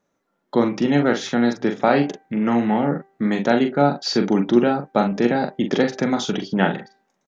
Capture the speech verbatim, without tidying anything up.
Contiene versiones de Fight No More, Metallica, Sepultura, Pantera y tres temas originales.